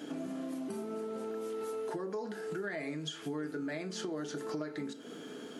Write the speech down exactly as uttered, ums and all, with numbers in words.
Corbelled drains were the main source of collecting